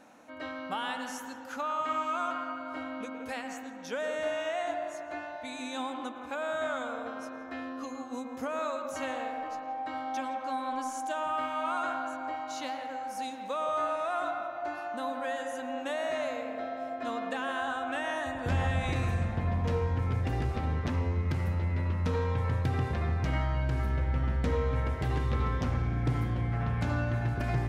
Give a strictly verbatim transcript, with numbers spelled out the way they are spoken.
Minus the car, look past the dress, beyond the pearls, who will protect? Drunk on the stars, shadows evolve, no resume, no diamond lane.